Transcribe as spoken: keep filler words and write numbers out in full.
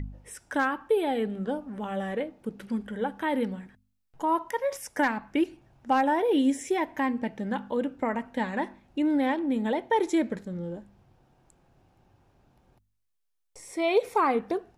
Scrap ചെയ്യുക എന്നത് വളരെ ബുദ്ധിമുട്ടുള്ള കാര്യമാണ്. കോക്കനട്ട് സ്ക്രാപ്പിംഗ് വളരെ ഈസി ആക്കാൻ പറ്റുന്ന ഒരു പ്രൊഡക്റ്റാണ് ഇന്ന് ഞാൻ നിങ്ങളെ പരിചയപ്പെടുത്തുന്നത്. സേഫായിട്ടും